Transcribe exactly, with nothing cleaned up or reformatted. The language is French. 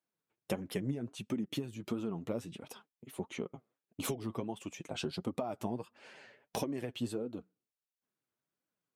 qui a, qui a mis un petit peu les pièces du puzzle en place et dit attends, il faut que il faut que je commence tout de suite là, je, je peux pas attendre. Premier épisode,